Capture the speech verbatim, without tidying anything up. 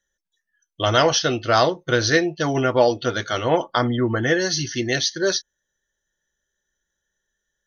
La nau central presenta una volta de canó amb llumeneres i finestres.